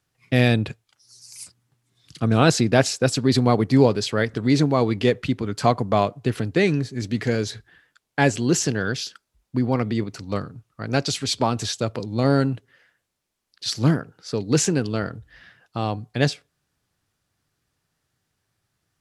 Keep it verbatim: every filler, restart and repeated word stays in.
And I mean, honestly, that's, that's the reason why we do all this, right? The reason why we get people to talk about different things is because as listeners, we want to be able to learn, right? Not just respond to stuff, but learn, just learn. So listen and learn. Um, and that's,